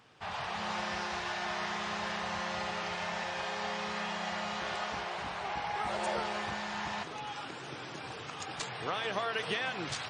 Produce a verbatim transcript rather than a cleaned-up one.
Reinhardt again.